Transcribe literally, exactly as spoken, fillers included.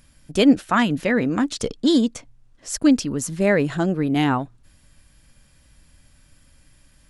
didn't find very much to eat. Squinty was very hungry now.